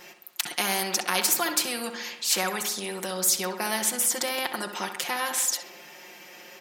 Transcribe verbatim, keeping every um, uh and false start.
And I just want to share with you those yoga lessons today on the podcast.